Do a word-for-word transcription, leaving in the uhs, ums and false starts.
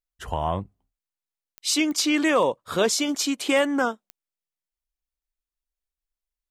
床。星期六和星期天呢？